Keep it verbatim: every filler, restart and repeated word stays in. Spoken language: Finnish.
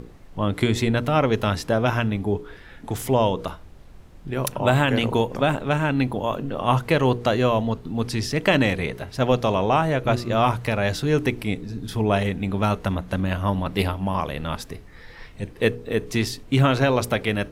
vaan kyllä siinä tarvitaan sitä vähän niin kuin, kuin flowta. Joo, vähän niin kuin, väh, vähän niin kuin ahkeruutta, joo, mutta mut siis sekään ei riitä. Sä voit olla lahjakas mm. ja ahkera ja siltikin sulla ei niin kuin välttämättä mene hommat ihan maaliin asti. Et, et, et siis ihan sellaistakin, että